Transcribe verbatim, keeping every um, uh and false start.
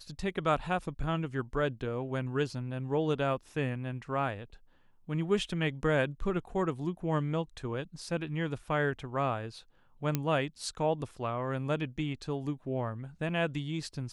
to take about half a pound of your bread dough when risen and roll it out thin and dry it. When you wish to make bread, put a quart of lukewarm milk to it, set it near the fire to rise. When light, scald the flour and let it be till lukewarm, then add the yeast and